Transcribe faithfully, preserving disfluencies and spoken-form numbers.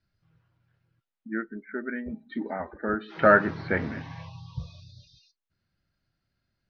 You're contributing to our first target segment.